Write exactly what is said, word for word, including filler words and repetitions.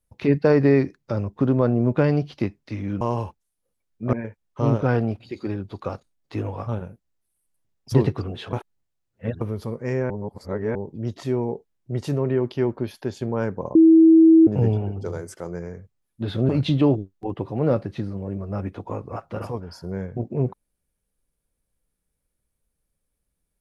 携帯で、あの、車に迎えに来てっていう、ああ、ね、は迎えに来てくれるとかっていうのい、がはい。出そうてくです。るんでしょあ、うね。多分その エーアイ のおかげで道を、道のりを記憶してしまえば、うにできるんじゃないん。ですかね。ですよね。位はい。置情報とかもね、あって地図の今ナビとかがあったら、そうですね。もう